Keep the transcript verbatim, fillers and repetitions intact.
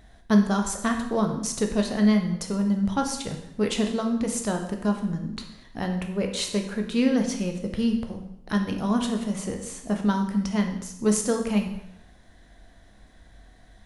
and thus at once to put an end to an imposture which had long disturbed the government, and which the credulity of the people and the artifices of malcontents were still capable